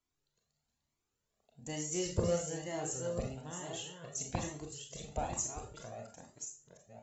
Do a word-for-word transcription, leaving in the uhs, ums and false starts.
Да здесь было завязано, понимаешь, а теперь будет три пальца только это